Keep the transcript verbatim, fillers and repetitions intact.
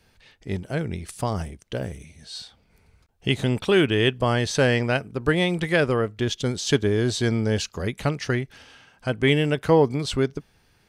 in only five days. He concluded by saying that the bringing together of distant cities in this great country had been in accordance with the